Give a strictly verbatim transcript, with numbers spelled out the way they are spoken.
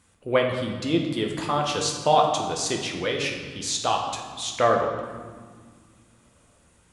When he did give conscious thought to the situation, he stopped, startled.